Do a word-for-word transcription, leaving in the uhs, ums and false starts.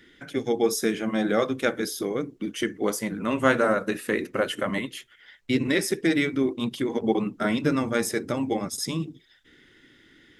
que o robô seja melhor do que a pessoa, do tipo assim, ele não vai dar defeito praticamente. E nesse período em que o robô ainda não vai ser tão bom assim,